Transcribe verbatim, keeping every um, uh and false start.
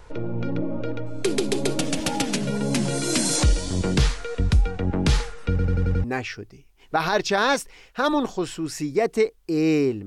نشده و هرچه هست همون خصوصیت علم